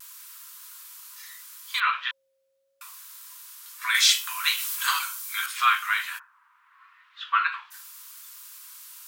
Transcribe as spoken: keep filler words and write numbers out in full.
You're not just a flesh body. No, you're far greater. It's wonderful.